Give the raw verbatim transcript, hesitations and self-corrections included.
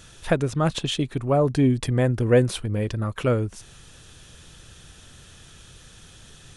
had as much as she could well do to mend the rents we made in our clothes.